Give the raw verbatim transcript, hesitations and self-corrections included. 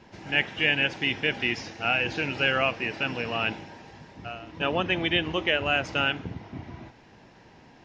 next gen S P fifties uh, as soon as they were off the assembly line. Uh, now, one thing we didn't look at last time